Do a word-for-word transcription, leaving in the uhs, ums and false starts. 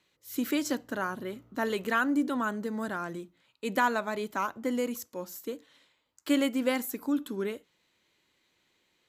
Si fece attrarre dalle grandi domande morali e dalla varietà delle risposte che le diverse culture